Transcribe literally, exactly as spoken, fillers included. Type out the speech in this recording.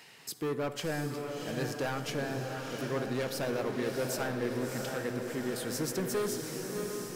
This big uptrend and this downtrend, if we go to the upside, that'll be a good sign. Maybe we can target the previous resistances.